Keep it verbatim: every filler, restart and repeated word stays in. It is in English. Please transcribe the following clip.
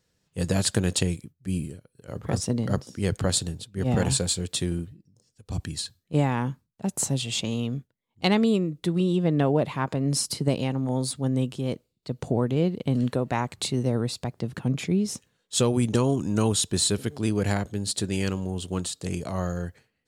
yeah, that's going to take be our precedence. Our, our, yeah, precedence, be a yeah. predecessor to the puppies. Yeah, that's such a shame. And I mean, do we even know what happens to the animals when they get deported and go back to their respective countries? So we don't know specifically what happens to the animals once they are